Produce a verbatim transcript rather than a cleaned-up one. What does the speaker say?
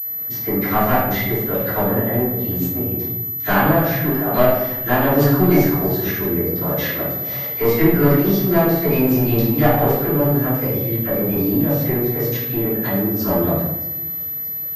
Den Graphatenschiff dort kommen, hieß nicht. Sana schlug aber Lana Musculis große Stunde in Deutschland. Der Film Griechenland, für den sie den wieder aufgenommen hatte, erhielt bei den Berliner Filmfestspielen einen Sonderpreis.